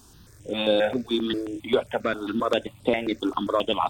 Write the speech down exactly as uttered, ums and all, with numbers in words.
هو من يعتبر المرض الثاني بالأمراض العصبية